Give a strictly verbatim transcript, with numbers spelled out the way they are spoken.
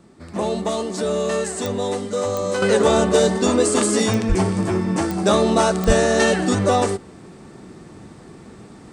Mon banjo sur mon dos est loin de tous mes soucis. Dans ma tête tout en